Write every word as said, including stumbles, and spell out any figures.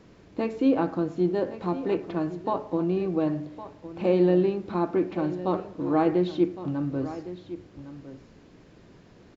taxi are considered public transport only when tallying public transport ridership numbers